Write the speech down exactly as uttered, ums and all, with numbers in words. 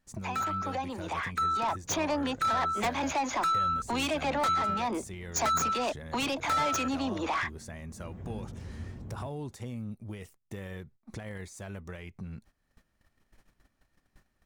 단속 구간입니다. 약 칠백 미터 앞 남한산성 우이레대로 방면 좌측에 우이레터널 진입입니다. The whole thing with the players celebrating